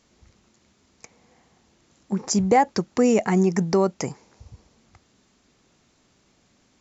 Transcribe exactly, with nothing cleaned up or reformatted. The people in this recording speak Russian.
у тебя тупые анекдоты